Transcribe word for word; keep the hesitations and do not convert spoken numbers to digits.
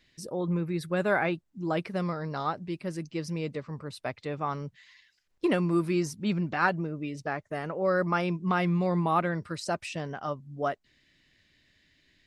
old movies, whether I like them or not, because it gives me a different perspective on, you know, movies, even bad movies back then, or my my more modern perception of what